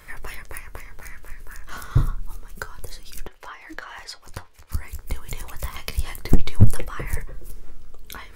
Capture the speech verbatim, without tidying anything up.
Fire, fire, fire, fire, fire, fire. Oh my god, there's a huge fire, guys. What the frick do we do? What the heck the heck do we do with the fire? I have